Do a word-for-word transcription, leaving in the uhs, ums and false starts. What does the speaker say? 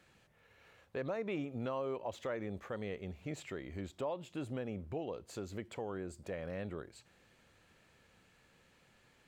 There may be no Australian Premier in history who's dodged as many bullets as Victoria's Dan Andrews.